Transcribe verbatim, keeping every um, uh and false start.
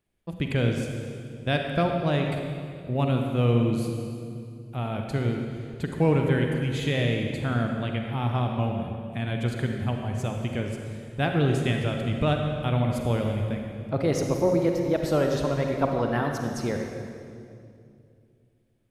Because that felt like one of those, uh, to to quote a very cliche term, like an aha moment, and I just couldn't help myself because that really stands out to me, but I don't want to spoil anything. Okay, so before we get to the episode, I just want to make a couple announcements here.